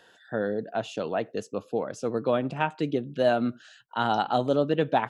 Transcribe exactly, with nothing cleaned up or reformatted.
heard a show like this before. So we're going to have to give them uh, a little bit of background